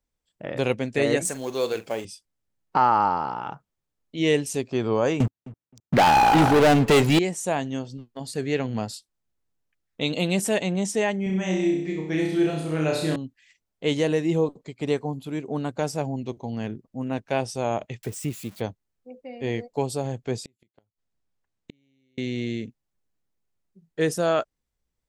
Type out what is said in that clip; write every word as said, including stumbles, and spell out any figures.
De Eh, repente ella se ok. mudó del país Ah, y él se quedó ahí. Y da. durante diez años no se vieron más. En, en, esa, en ese año y medio y pico que ellos tuvieron su relación, ella le dijo que quería construir una casa junto con él, una casa específica, eh, cosas específicas. Y esa,